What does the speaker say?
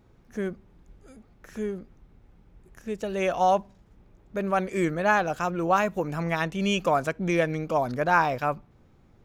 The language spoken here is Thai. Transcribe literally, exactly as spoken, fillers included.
คือคือคือจะเลย์ออฟเป็นวันอื่นไม่ได้หรอครับหรือว่าให้ผมทำงานที่นี่ก่อนสักเดือนนึงก่อนก็ได้ครับ